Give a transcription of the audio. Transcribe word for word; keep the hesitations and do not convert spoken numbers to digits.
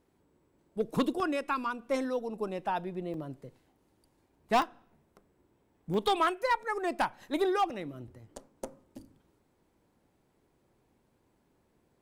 वो खुद को नेता मानते हैं, लोग उनको नेता अभी भी नहीं मानते। क्या? वो तो मानते हैं अपने को नेता, लेकिन लोग नहीं मानते।